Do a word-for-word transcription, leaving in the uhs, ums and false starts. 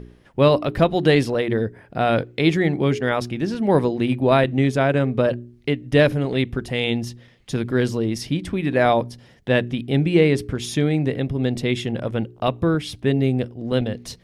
Well, a couple days later, uh, Adrian Wojnarowski, this is more of a league-wide news item, but it definitely pertains to the Grizzlies. He tweeted out that the N B A is pursuing the implementation of an upper spending limit